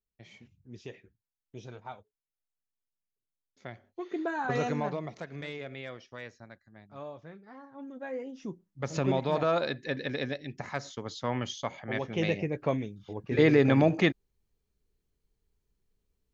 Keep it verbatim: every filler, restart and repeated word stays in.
ماشي. مش احنا، مش هنلحقه. فاهم. ممكن بقى قصدك الموضوع عيالنا. محتاج مية مية وشوية سنة كمان. اه فاهم، آه هم بقى يعيشوا. بس ممكن الموضوع احنا. ده ال ال ال ال انت حاسه، بس هو مش صح هو كده مية في المية. كده coming، هو كده ليه؟ كده لأن coming. ممكن